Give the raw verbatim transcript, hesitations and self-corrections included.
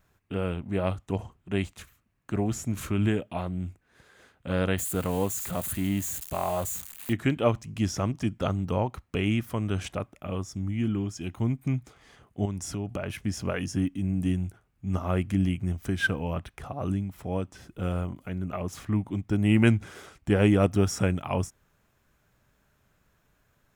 äh, ja, doch recht großen Fülle an äh, Restaurants, Cafés, Bars. Ihr könnt auch die gesamte Dundalk Bay von der Stadt aus mühelos erkunden und so beispielsweise in den nahegelegenen Fischerort Carlingford äh, einen Ausflug unternehmen, der ja durch sein Aus